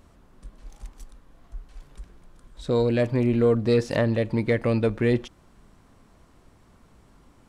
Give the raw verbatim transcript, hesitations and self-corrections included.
So let me reload this and let me get on the bridge.